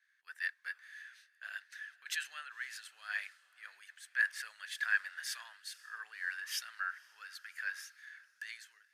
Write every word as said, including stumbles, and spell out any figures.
with it, but uh, which is one of the reasons why, you know, we spent so much time in the Psalms earlier this summer, was because these were